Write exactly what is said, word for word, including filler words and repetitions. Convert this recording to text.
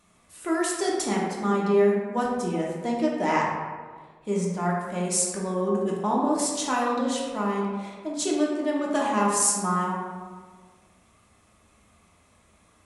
First attempt, my dear. What do you think of that? His dark face glowed with almost childish pride, and she looked at him with a half smile.